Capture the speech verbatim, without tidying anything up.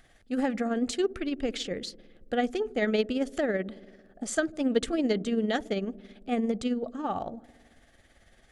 You have drawn two pretty pictures, but I think there may be a third, a something between the do-nothing and the do-all.